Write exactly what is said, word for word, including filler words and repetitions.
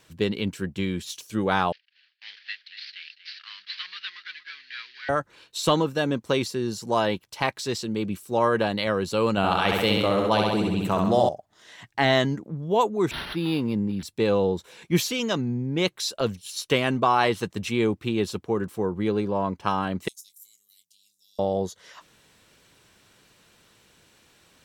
been introduced throughout fifty states. Um, some of them are going to go nowhere. Some of them in places like Texas and maybe Florida and Arizona, I think, are likely to become law. And what we're seeing in these bills, you're seeing a mix of standbys that the G O P has supported for a really long time. Things like voter I D laws.